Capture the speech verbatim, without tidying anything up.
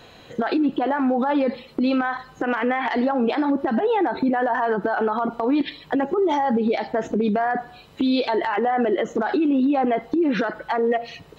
إسرائيلي كلام مغاير لما سمعناه اليوم، لأنه تبين خلال هذا النهار الطويل أن كل هذه التسريبات في الإعلام الإسرائيلي هي نتيجة